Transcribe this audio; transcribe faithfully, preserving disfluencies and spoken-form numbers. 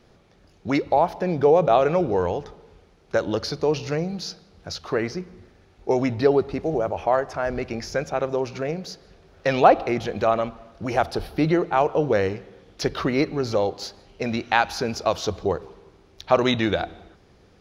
We often go about in a world that looks at those dreams as crazy, or we deal with people who have a hard time making sense out of those dreams. And like Agent Dunham, we have to figure out a way to create results in the absence of support. How do we do that?